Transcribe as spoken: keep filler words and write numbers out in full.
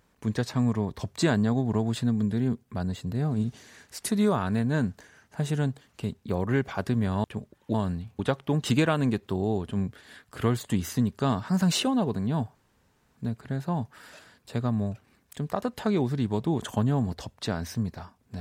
문자창으로 덥지 않냐고 물어보시는 분들이 많으신데요. 이 스튜디오 안에는 사실은 이렇게 열을 받으면 좀 원, 오작동 기계라는 게 또 좀 그럴 수도 있으니까 항상 시원하거든요. 네, 그래서 제가 뭐 좀 따뜻하게 옷을 입어도 전혀 뭐 덥지 않습니다.